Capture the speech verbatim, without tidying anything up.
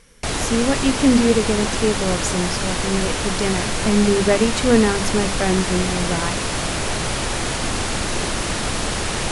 See what you can do to get a table of some sort when we get to dinner, and be ready to announce my friends when they arrive.